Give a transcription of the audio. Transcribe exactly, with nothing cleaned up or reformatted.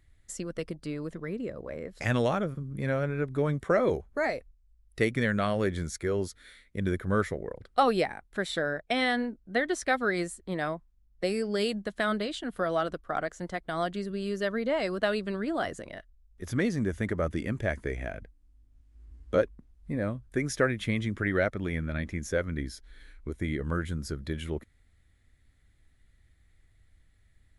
see what they could do with radio waves. And a lot of them, you know, ended up going pro. Right. Taking their knowledge and skills into the commercial world. Oh, yeah, for sure. And their discoveries, you know, they laid the foundation for a lot of the products and technologies we use every day without even realizing it. It's amazing to think about the impact they had. But, you know, things started changing pretty rapidly in the nineteen seventies with the emergence of digital